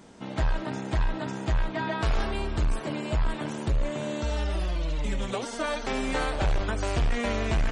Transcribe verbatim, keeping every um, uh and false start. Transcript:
Y no lo sabía así.